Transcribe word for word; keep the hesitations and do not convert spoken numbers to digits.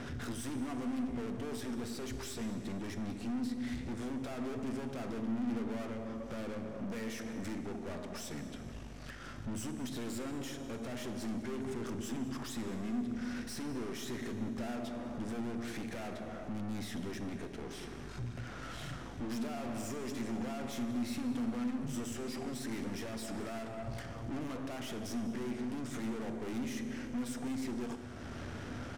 reduzido novamente para doze vírgula seis por cento em dois mil e quinze e voltado, e voltado a diminuir agora para dez vírgula quatro por cento. Nos últimos três anos, a taxa de desemprego foi reduzindo progressivamente, sendo hoje cerca de metade do valor verificado no início de dois mil e catorze. Os dados hoje divulgados indiciam também que os Açores conseguiram já assegurar uma taxa de desemprego inferior ao país na sequência da